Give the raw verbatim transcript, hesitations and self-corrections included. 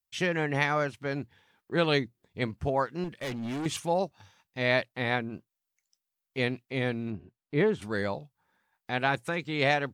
and how it's been really important and useful and, and in in Israel. And I think he had a